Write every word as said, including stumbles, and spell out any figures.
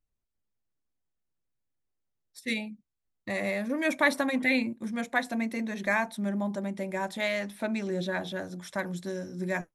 Sim. É, os meus pais também têm, os meus pais também têm dois gatos, o meu irmão também tem gatos, é de família já, já de gostarmos de, de gatos.